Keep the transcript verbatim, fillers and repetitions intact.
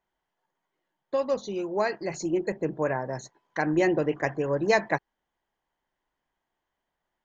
Todo sigue igual las siguientes temporadas, cambiando de categoría casi